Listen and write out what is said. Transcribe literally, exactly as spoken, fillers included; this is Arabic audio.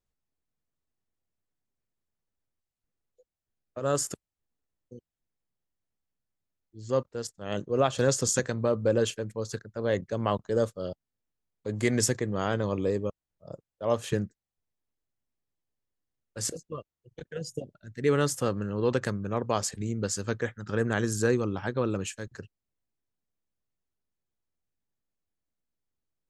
انا يا اسطى بالظبط يا اسطى يعني، ولا عشان يا اسطى السكن بقى ببلاش فاهم، هو السكن تبع الجامعه وكده، ف- فالجن ساكن معانا ولا ايه بقى، ما تعرفش انت. بس يا اسطى فاكر يا اسطى تقريبا يا اسطى من الموضوع ده كان من اربع سنين، بس فاكر احنا اتغلبنا عليه ازاي ولا حاجه، ولا مش فاكر؟